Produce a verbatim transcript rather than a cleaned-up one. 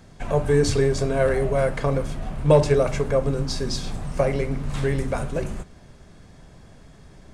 Obviously, it's an area where kind of multilateral governance is failing really badly.